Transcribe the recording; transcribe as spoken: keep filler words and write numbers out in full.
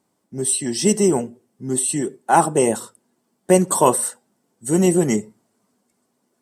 Monsieur Gédéon, Monsieur Harbert, Pencroff, venez, venez